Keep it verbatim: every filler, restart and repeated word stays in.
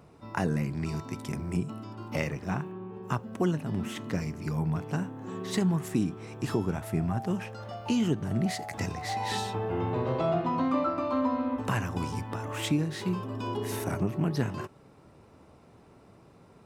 αλλά ενίοτε και μη έργα από όλα τα μουσικά ιδιώματα σε μορφή ηχογραφήματος ή ζωντανής εκτέλεσης. Παραγωγή παρουσίαση Θάνος Ματζάνα.